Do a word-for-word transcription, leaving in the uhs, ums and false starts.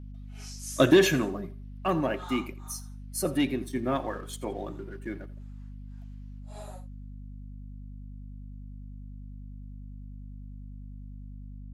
Additionally, unlike deacons, subdeacons do not wear a stole under their tunic.